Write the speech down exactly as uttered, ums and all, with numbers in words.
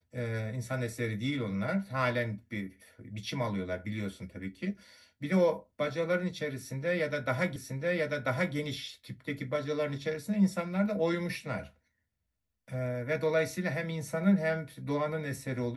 Eee, insan eseri değil onlar. Hâlen bir biçim alıyorlar biliyorsun tabii ki. Bir de o bacaların içerisinde ya da daha gisinde ya da daha geniş tipteki bacaların içerisinde insanlar da oymuşlar. Eee, ve dolayısıyla hem insanın hem doğanın eseri oluyor.